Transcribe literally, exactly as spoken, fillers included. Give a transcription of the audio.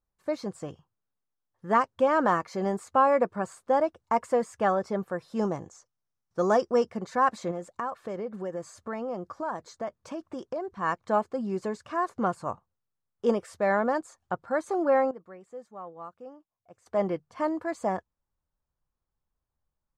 Efficiency. That GAM action inspired a prosthetic exoskeleton for humans. The lightweight contraption is outfitted with a spring and clutch that take the impact off the user's calf muscle. In experiments, a person wearing the braces while walking expended ten percent